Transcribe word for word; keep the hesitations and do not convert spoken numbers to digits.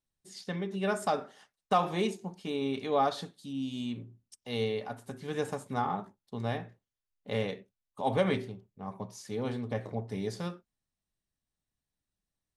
extremamente engraçado. Talvez porque eu acho que é, a tentativa de assassinato, né? É, obviamente, não aconteceu, a gente não quer que aconteça.